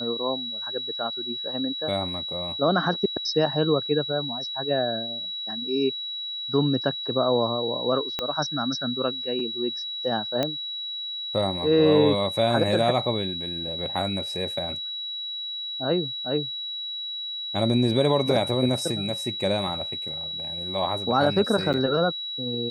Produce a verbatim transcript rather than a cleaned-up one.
يرام والحاجات بتاعته دي، فاهم انت؟ فاهمك اه. لو انا حالتي النفسيه حلوه كده فاهم، وعايز حاجه يعني ايه، دم تك بقى وه- و- وارقص واروح اسمع مثلا دورك جاي الويجز بتاع، فاهم؟ فاهمك، إيه هو فعلا هي حاجات لها الح... علاقة بال... بال... بالحالة النفسية فعلا. ايوه ايوه. انا بالنسبة لي برضه بس يعتبر نفس نفس الكلام على فكرة، يعني اللي هو حسب الحالة وعلى فكره النفسية. خلي بالك،